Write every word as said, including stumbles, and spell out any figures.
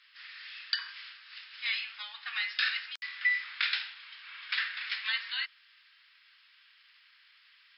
E aí volta mais dois minutos. Mais dois.